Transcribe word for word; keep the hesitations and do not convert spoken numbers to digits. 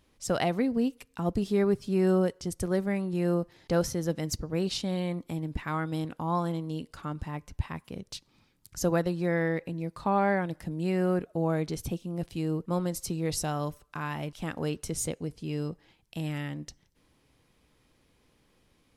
So every week, I'll be here with you, just delivering you doses of inspiration and empowerment, all in a neat, compact package. So whether you're in your car, on a commute, or just taking a few moments to yourself, I can't wait to sit with you and